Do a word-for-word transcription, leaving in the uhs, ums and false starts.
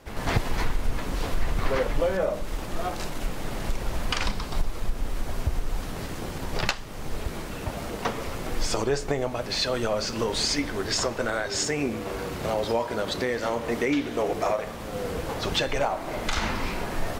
Player, player. So this thing I'm about to show y'all is a little secret. It's something that I seen when I was walking upstairs. I don't think they even know about it. So check it out.